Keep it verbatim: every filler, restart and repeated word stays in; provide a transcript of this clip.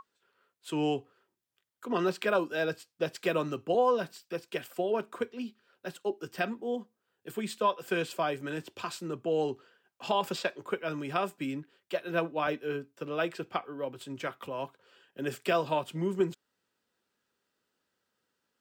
So, come on, let's get out there. Let's let's get on the ball. Let's let's get forward quickly. Let's up the tempo. If we start the first five minutes passing the ball half a second quicker than we have been, getting it out wide to, to the likes of Patrick Robertson, Jack Clark, and if Gelhardt's movements